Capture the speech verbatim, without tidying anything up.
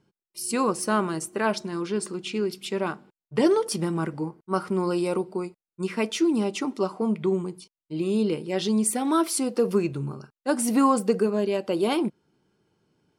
Все самое страшное уже случилось вчера. Да ну тебя, Марго, махнула я рукой. Не хочу ни о чем плохом думать. Лиля, я же не сама все это выдумала. Так звезды говорят, а я им...